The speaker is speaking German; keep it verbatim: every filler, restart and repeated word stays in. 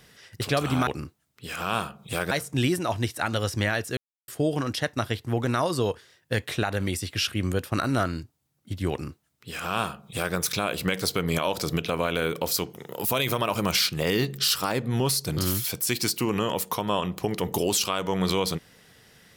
Ich Total. glaube, die meisten, ja, ja, meisten lesen auch nichts anderes mehr als Foren und Chatnachrichten, wo genauso äh, kladdemäßig geschrieben wird von anderen Idioten. Ja, ja, ganz klar. Ich merke das bei mir auch, dass mittlerweile auf so, vor allem, weil man auch immer schnell schreiben muss, dann mhm. verzichtest du ne, auf Komma und Punkt und Großschreibung und sowas. Und